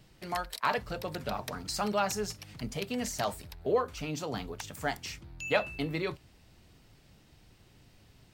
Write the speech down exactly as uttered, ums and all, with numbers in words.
Mark, add a clip of a dog wearing sunglasses and taking a selfie, or change the language to French. Yep, in video